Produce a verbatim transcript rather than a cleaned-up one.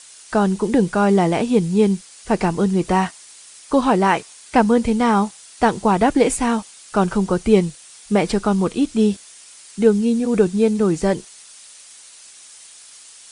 Con cũng đừng coi là lẽ hiển nhiên, phải cảm ơn người ta. Cô hỏi lại, cảm ơn thế nào? Tặng quà đáp lễ sao? Con không có tiền, mẹ cho con một ít đi. Đường Nghi Nhu đột nhiên nổi giận.